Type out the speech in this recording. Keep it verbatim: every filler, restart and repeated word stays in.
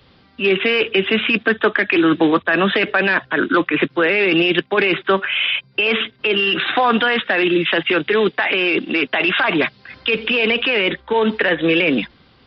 y ese ese sí pues toca que los bogotanos sepan a, a lo que se puede venir por esto, es el Fondo de Estabilización Tributa, eh, de Tarifaria, que tiene que ver con Transmilenio.